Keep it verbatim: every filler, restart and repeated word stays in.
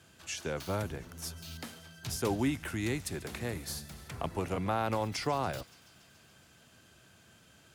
their verdicts. So we created a case and put a man on trial.